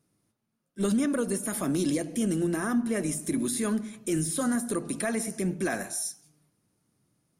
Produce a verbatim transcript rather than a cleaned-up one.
Los miembros de esta familia tienen una amplia distribución en zonas tropicales y templadas.